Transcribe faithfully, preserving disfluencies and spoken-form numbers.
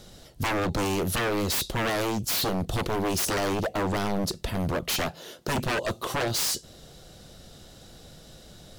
There will be various parades and poppy wreaths laid around Pembrokeshire. People across